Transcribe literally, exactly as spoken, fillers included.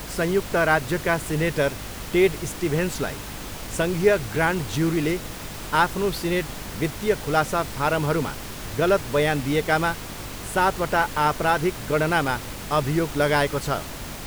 संयुक्त राज्यका senator Ted स्टिभेन्सलाई सङ्घीय ग्रान्ड ज्युरीले आफ्नो सिनेट वित्तीय खुलासा फारमहरूमा गलत बयान दिएकामा सातवटा आपराधिक गणनामा अभियोग लगाएको छ।